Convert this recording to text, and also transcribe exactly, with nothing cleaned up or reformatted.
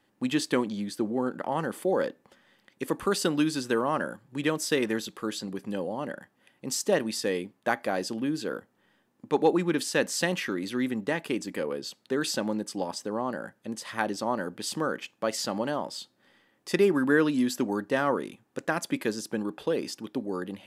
We just don't use the word honor for it. If a person loses their honor, we don't say there's a person with no honor. Instead, we say, that guy's a loser. But what we would have said centuries or even decades ago is, there's someone that's lost their honor, and it's had his honor besmirched by someone else. Today we rarely use the word dowry, but that's because it's been replaced with the word inheritance.